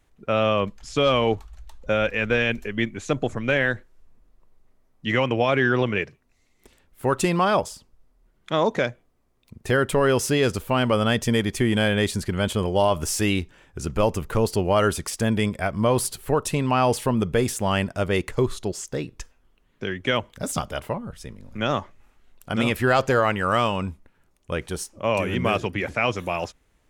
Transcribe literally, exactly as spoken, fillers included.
Um, so, uh, and then I mean, it's simple from there. You go in the water, you're eliminated. fourteen miles. Oh, okay. Territorial sea, as defined by the nineteen eighty-two United Nations Convention on the Law of the Sea, is a belt of coastal waters extending at most fourteen miles from the baseline of a coastal state. There you go. That's not that far, seemingly. No. I no. mean, if you're out there on your own, like just... Oh, you might as well be a thousand miles.